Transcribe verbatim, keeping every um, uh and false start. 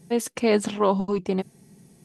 Es que es rojo y tiene